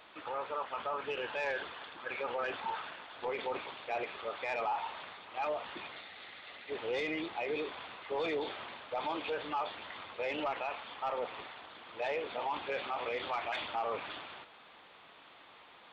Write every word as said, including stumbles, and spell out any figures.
Professor of Pathology, retired Medical College, Kozhikode, Kerala. Now it is raining. I will show you demonstration of rainwater harvesting. Live demonstration of rainwater harvesting.